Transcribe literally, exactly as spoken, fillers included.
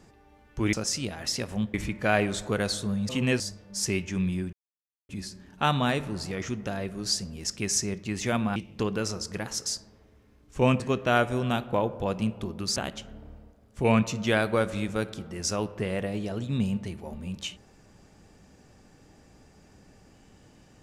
Por isso, saciar-se a vontade, purificai os corações, sede humildes, amai-vos e ajudai-vos sem esquecerdes jamais de todas as graças. Fonte esgotável na qual podem todos estar. Fonte de água viva que desaltera e alimenta igualmente.